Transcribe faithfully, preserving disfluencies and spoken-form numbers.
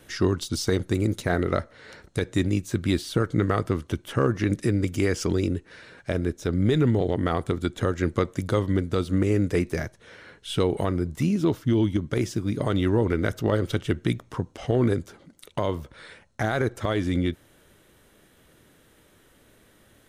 I'm sure it's the same thing in Canada, that there needs to be a certain amount of detergent in the gasoline, and it's a minimal amount of detergent, but the government does mandate that. So on the diesel fuel, you're basically on your own, and that's why I'm such a big proponent of additizing your